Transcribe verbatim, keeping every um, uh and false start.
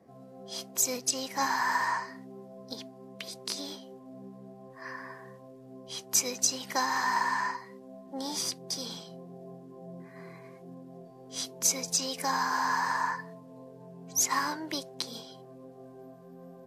羊が一匹、羊が二匹、羊が三匹、